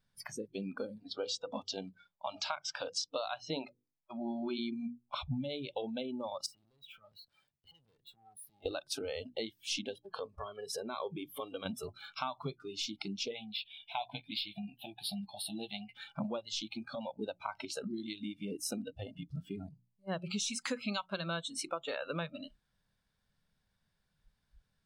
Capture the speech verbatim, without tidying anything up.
because they've been going this race to the bottom on tax cuts. But I think we may or may not see Liz Truss pivot towards the electorate if she does become Prime Minister, and that will be fundamental. How quickly she can change, how quickly she can focus on the cost of living, and whether she can come up with a package that really alleviates some of the pain people are feeling. Yeah, because she's cooking up an emergency budget at the moment.